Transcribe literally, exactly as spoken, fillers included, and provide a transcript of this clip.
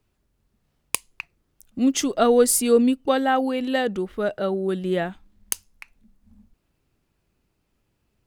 Ŋutsu ewo siwo mí kpɔ la woe lé ɖoƒe ewolia.